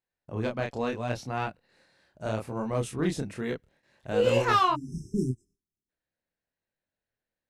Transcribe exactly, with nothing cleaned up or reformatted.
Uh, we got back late last night uh, from our most recent trip. Uh,